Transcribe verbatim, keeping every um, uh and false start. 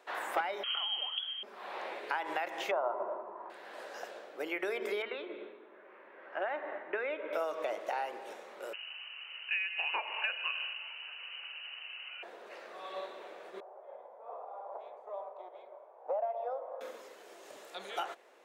fight and nurture. Will you do it really? Huh? Do it? Okay, thank you. Where are you? I'm here. Uh,